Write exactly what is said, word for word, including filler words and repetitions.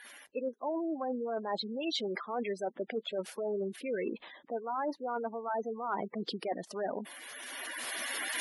It is only when your imagination conjures up the picture of flame and fury that lies beyond the horizon line that you get a thrill.